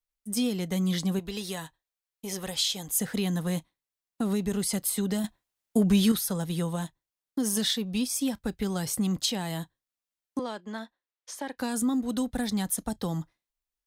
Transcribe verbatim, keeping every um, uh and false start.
Дели до нижнего белья. Извращенцы хреновые. Выберусь отсюда, убью Соловьева. Зашибись, я попила с ним чая. Ладно, с сарказмом буду упражняться потом.